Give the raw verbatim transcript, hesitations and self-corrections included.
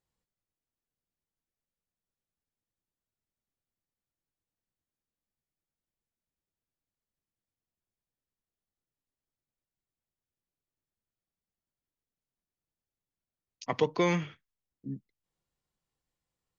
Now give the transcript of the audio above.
¿A poco?